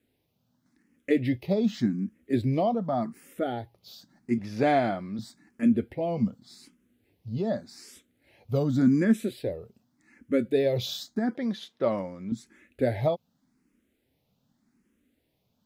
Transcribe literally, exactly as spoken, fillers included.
Education is not about facts, exams, and diplomas. Yes, those are necessary, but they are stepping stones to help